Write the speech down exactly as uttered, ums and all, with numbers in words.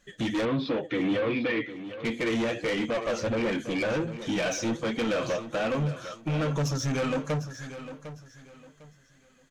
pidieron su opinión de qué creía que iba a pasar en el final, y así fue que le adaptaron una cosa así de loca.